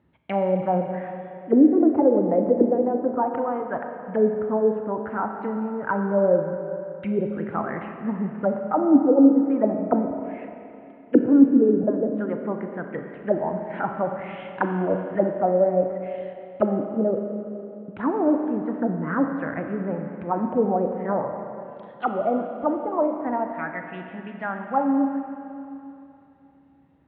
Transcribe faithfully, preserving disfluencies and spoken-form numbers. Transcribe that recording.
And um, the reason we kind of lamented the diamonds in black and white is that those polished folk costumes I know are beautifully colored. It's like, oh, I wanted to see them, but the person is not necessarily a focus of this film, so um, that's alright. Um, you know, Kowalski is just a master at using black and white film. Oh, and black and white cinematography can be done when